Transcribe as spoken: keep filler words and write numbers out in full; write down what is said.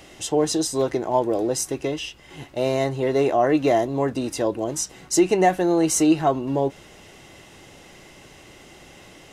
sources looking all realistic-ish, and here they are again, more detailed ones. So you can definitely see how Mo